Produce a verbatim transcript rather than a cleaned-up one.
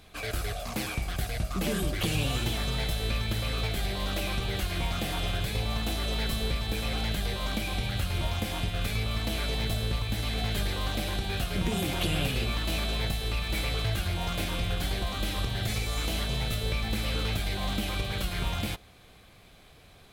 Be gay. Be gay.